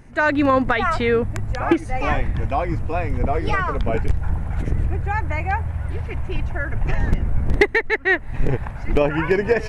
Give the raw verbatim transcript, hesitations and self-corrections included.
Doggy won't bite yeah. you. Good job, He's playing. The doggy's playing. The doggy's yeah. not going to bite you. Good job, Vega. You should teach her to pet him. Doggy, gonna get